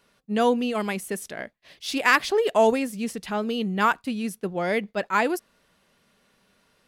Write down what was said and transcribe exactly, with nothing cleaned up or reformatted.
know me or my sister. She actually always used to tell me not to use the word, but I was